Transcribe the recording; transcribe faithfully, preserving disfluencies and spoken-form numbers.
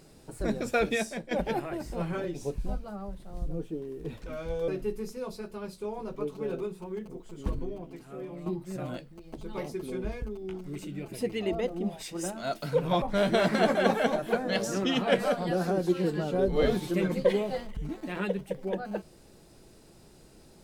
Ça vient. Ça a été testé dans certains restaurants, on n'a pas trouvé la bonne formule pour que ce soit bon en texture et en goût. C'est pas exceptionnel ou... C'était les bêtes qui mangeaient ça. Merci. Terrain de petits pois.